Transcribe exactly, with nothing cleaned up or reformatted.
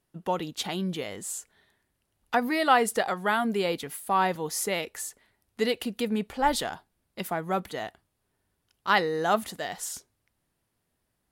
body changes. I realised at around the age of five or six that it could give me pleasure if I rubbed it. I loved this.